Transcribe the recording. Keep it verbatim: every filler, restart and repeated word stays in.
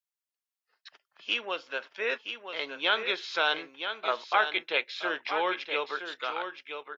He was the fifth he was and the youngest son and youngest of son architect Sir George Gilbert Scott. George Gilbert